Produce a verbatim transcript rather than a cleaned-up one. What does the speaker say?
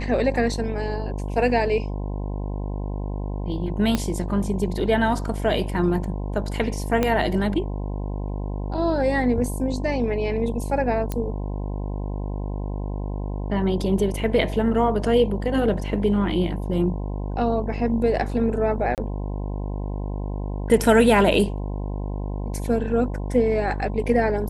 هقولك علشان ما تتفرج عليه. طيب ماشي، اذا كنت انتي بتقولي انا واثقة في رأيك عامة. طب بتحبي تتفرجي على اجنبي؟ اه يعني بس مش دايما، يعني مش بتفرج على طول. فاهمك. انتي بتحبي افلام رعب طيب وكده، ولا بتحبي نوع ايه افلام؟ اه بحب الافلام الرعب اوي. تتفرجي على ايه؟ اتفرجت قبل كده على